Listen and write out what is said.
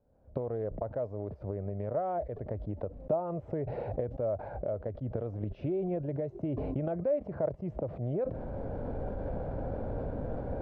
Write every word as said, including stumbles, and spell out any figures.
которые показывают свои номера, это какие-то танцы, это э, какие-то развлечения для гостей. Иногда этих артистов нет.